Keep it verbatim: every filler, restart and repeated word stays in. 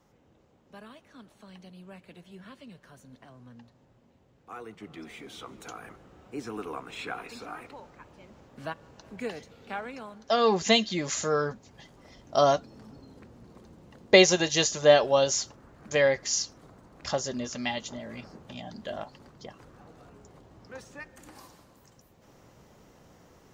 But I can't find any record of you having a cousin Elmond. I'll introduce you sometime. He's a little on the shy side. That good. Carry on. Oh, thank you for... Uh... Basically the gist of that was Varric's cousin is imaginary, and, uh, yeah.